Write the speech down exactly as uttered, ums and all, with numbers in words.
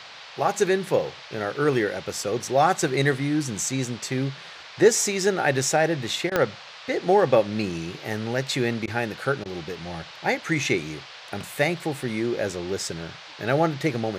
Lots of info in our earlier episodes, lots of interviews in Season two. This season, I decided to share a bit more about me and let you in behind the curtain a little bit more. I appreciate you. I'm thankful for you as a listener, and I wanted to take a moment